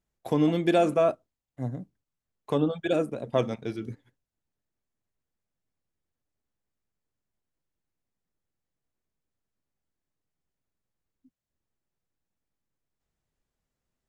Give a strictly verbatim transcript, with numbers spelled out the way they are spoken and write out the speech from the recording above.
Konunun biraz daha Hı hı. Konunun biraz da pardon, özür dilerim.